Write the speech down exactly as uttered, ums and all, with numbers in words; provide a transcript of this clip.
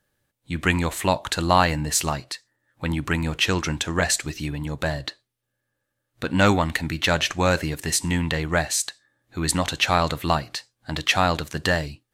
You bring your flock to lie in this light, when you bring your children to rest with you in your bed. But no one can be judged worthy of this noonday rest, who is not a child of light and a child of the day,